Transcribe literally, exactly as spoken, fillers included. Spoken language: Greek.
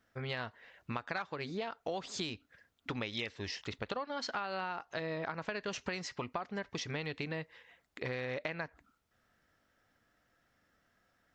με μια μακρά χορηγία, όχι του μεγέθους της Πετρώνας, αλλά ε, αναφέρεται ως principal partner, που σημαίνει ότι είναι ε, ένα